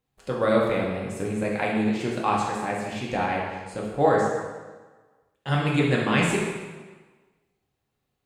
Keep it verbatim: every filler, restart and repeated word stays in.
the royal family. So he's like, I knew that she was ostracized when she died. So of course, I'm going to give them my secret.